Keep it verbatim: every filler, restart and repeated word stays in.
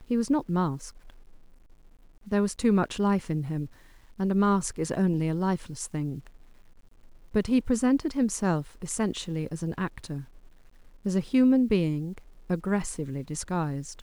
He was not masked. There was too much life in him, and a mask is only a lifeless thing. But he presented himself essentially as an actor, as a human being aggressively disguised.